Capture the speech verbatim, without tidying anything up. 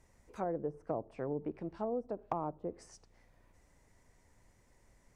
Part of the sculpture will be composed of objects